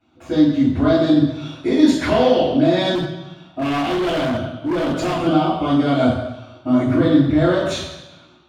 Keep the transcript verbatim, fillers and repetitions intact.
Thank you, Brennan. It is cold, man. Uh, I gotta, we gotta toughen up. I gotta uh, Graydon Barrett.